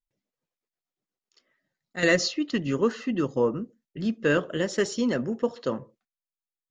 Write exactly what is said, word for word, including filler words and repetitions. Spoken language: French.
À la suite du refus de Rome, l'Hipper l'assassine à bout portant.